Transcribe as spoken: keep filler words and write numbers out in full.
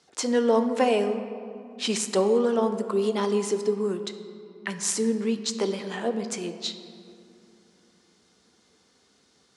But in a long veil, she stole along the green alleys of the wood and soon reached the little hermitage.